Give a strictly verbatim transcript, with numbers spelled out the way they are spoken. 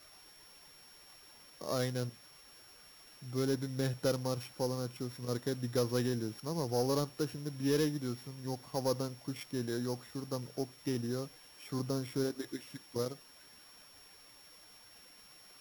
Aynen. Böyle bir mehter marşı falan açıyorsun, arkaya bir gaza geliyorsun ama Valorant'ta şimdi bir yere gidiyorsun, yok havadan kuş geliyor, yok şuradan ok geliyor, şuradan şöyle bir ışık var.